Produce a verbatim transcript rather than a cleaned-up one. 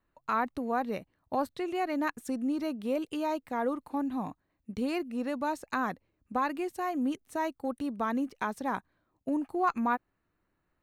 ᱟᱨᱛᱷᱚᱣᱟᱨ ᱨᱮ ᱚᱥᱴᱨᱮᱞᱤᱭᱟ ᱨᱮᱱᱟᱜ ᱥᱤᱰᱱᱤ ᱨᱮ ᱜᱮᱞ ᱮᱭᱟᱭ ᱠᱟᱹᱨᱩᱲ ᱠᱷᱚᱱ ᱦᱚᱸ ᱰᱷᱮᱨ ᱜᱤᱨᱟᱹᱵᱟᱥ ᱟᱨ ᱵᱟᱨᱜᱮᱥᱟᱭ ᱢᱤᱛ ᱥᱟᱭ ᱠᱳᱴᱤ ᱵᱟᱹᱱᱤᱡᱽ ᱟᱥᱲᱟ ᱩᱱᱠᱩᱣᱟᱜ ᱢᱟᱲᱟᱝ